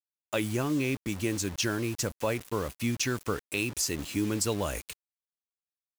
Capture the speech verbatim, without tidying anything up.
A young ape begins a journey to fight for a future for apes and humans alike.